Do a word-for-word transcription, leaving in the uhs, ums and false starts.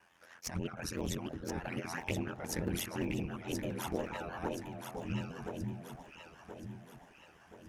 O sea, una persecución, o sea, la realidad es una persecución elaborada.